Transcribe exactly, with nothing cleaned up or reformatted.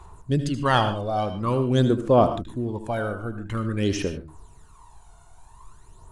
Minty Brown allowed no wind of thought to cool the fire of her determination.